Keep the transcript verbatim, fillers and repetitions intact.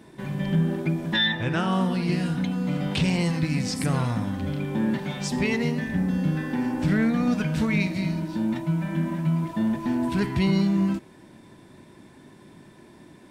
and all your candy's gone, spinning through the previews, flipping